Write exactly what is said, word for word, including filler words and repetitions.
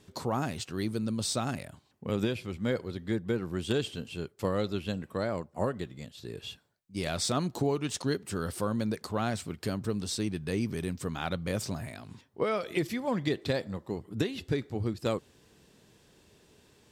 Christ or even the Messiah. Well, this was met with a good bit of resistance for others in the crowd argued against this. Yeah, some quoted Scripture affirming that Christ would come from the seed of David and from out of Bethlehem. Well, if you want to get technical, these people who thought